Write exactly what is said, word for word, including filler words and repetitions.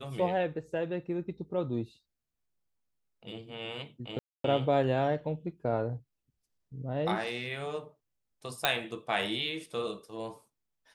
só dormir. recebe aquilo que tu produz. Uhum, uhum. Trabalhar é complicado. Mas Aí eu tô saindo do país, tô, tô,